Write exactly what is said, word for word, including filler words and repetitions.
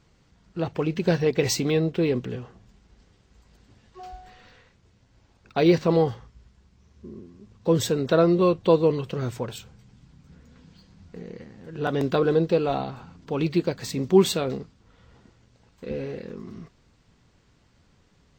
las políticas de crecimiento y empleo. Ahí estamos concentrando todos nuestros esfuerzos. Eh, lamentablemente las políticas que se impulsan eh,